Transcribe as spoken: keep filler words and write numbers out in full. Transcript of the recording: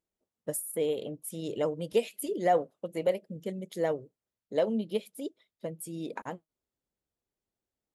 بس انتي لو نجحتي، لو خدي بالك من كلمة لو، لو نجحتي فانتي